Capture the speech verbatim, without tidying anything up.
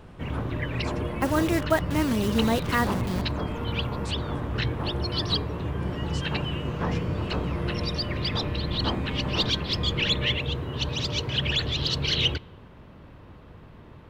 I wondered what memory he might have of me.